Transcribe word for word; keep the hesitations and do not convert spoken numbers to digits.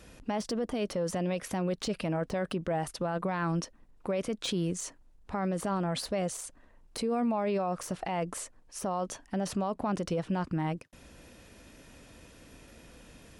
Mash the potatoes and mix them with chicken or turkey breast well ground, grated cheese, Parmesan or Swiss, two or more yolks of eggs, salt and a small quantity of nutmeg.